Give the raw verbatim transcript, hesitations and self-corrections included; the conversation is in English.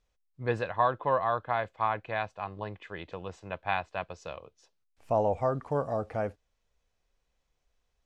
Visit Hardcore Archive Podcast on Linktree to listen to past episodes. Follow Hardcore Archive